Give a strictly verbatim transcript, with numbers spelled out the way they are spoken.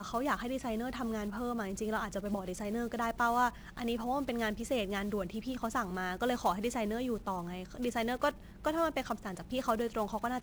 เขาอยากให้ดีไซเนอร์ทำงานเพิ่มจริงๆเราอาจจะไปบอกดีไซเนอร์ก็ได้ป่าว่าอันนี้เพราะว่ามันเป็นงานพิเศษงานด่วนที่พี่เขาสั่งมาก็เลยขอให้ดีไซเนอร์อยู่ต่อไงดีไซเนอร์ก็ก็ถ้ามันเป็นคำสั่งจากพี่เขาโดยตรงเขาก็น่า